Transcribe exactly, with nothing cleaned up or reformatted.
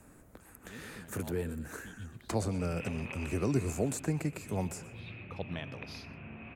verdwijnen. Het was een, een, een geweldige vondst, denk ik, want... God Mandels.